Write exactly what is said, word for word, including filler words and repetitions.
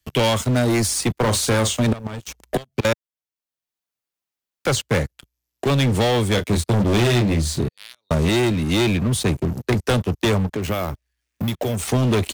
torna esse processo ainda mais complexo. Aspecto. Quando envolve a questão do eles, ela, ele, ele, não sei, tem tanto termo que eu já me confundo aqui.